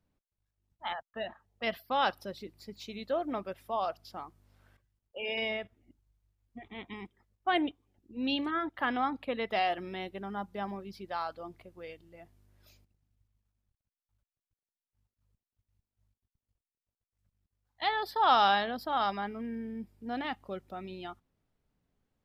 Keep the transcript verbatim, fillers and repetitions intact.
Eh, per, per forza, ci- se ci ritorno per forza. E... Mm, mm, mm. Poi mi, mi mancano anche le terme che non abbiamo visitato, anche quelle. Eh, lo so, eh, lo so, ma non, non è colpa mia.